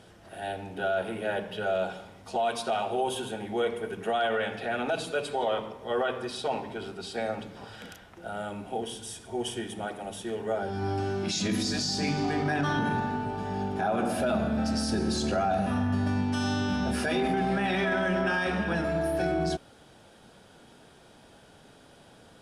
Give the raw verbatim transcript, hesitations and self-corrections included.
and uh, he had uh, Clydesdale horses, and he worked with a dray around town, and that's that's why I, I wrote this song, because of the sound um, horses, horseshoes make on a sealed road. He shifts his seat, remembering how it felt to sit astride a favourite mare at night when things